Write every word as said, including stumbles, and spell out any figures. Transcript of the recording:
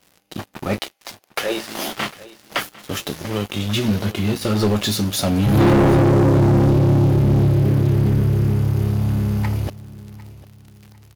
Wicked, crazy, crazy. Coś to w ogóle jakieś dziwne takie jest, ale zobaczcie sobie sami.